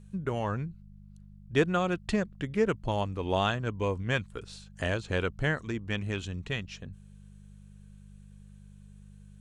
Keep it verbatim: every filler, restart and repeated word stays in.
Dorn did not attempt to get upon the line above Memphis, as had apparently been his intention.